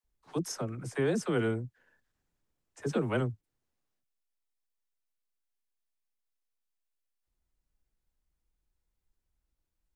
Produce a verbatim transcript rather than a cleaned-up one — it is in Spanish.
Hudson, se ve súper, se ve súper bueno.